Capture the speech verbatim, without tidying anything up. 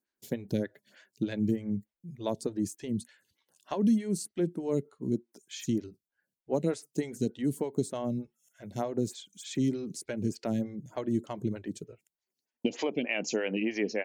fintech, lending, lots of these themes. How do you split work with Sheel? What are things that you focus on, and how does Sheel spend his time? How do you complement each other? The flippant answer and the easiest